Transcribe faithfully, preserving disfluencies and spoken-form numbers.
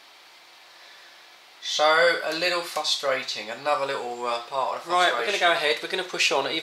So, a little frustrating, another little uh, part of frustration. Right, we're going to go ahead, we're going to push on.